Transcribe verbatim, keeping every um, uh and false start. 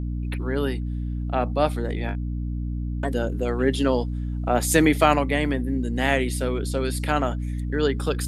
really uh, buffer that you have. The the original uh, semifinal game and then the Natty, so so it's kind of it really clicks